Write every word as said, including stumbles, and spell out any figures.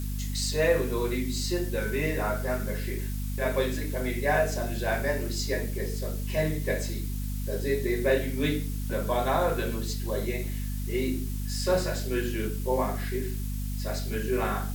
succès ou nos réussites de ville en termes de chiffres. La politique familiale, ça nous amène aussi à une question qualitative, c'est-à-dire d'évaluer le bonheur de nos citoyens. Et ça, ça ne se mesure pas en chiffres, ça se mesure en